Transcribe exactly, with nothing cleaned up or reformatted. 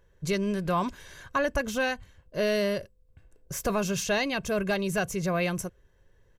Dzienny Dom, ale także y, stowarzyszenia czy organizacje działające